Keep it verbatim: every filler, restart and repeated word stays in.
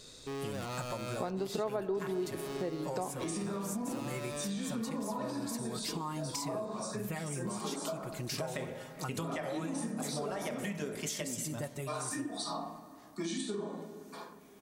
Quando trova Ludwig ferito, so maybe some tips for those who are trying to very much keep a control. Et donc à ce moment-là, il n'y a plus de christianisme. Que justement